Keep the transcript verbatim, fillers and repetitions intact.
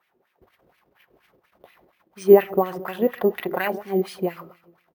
Зеркало, скажи, кто прекраснее всех.